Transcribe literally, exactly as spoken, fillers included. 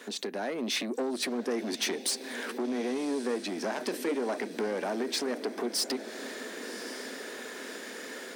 today, and she all she wanted to eat was chips. Wouldn't eat any of the veggies. I have to feed her like a bird. I literally have to put stick